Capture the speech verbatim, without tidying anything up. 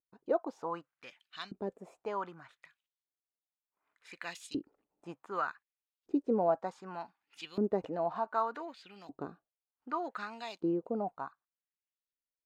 よくそう言って反発しておりました。しかし、実は父も私も自分たちのお墓をどうするのか、どう考えていくのか、